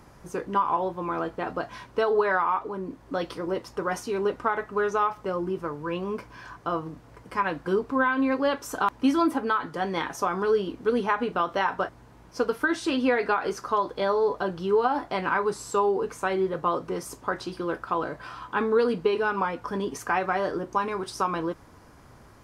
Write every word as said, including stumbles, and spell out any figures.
not all of them are like that, but they'll wear off when like your lips, the rest of your lip product wears off. They'll leave a ring of kind of goop around your lips. Uh, these ones have not done that, so I'm really really happy about that. But so the first shade here I got is called El Agua, and I was so excited about this particular color. I'm really big on my Clinique Sky Violet lip liner, which is on my lip.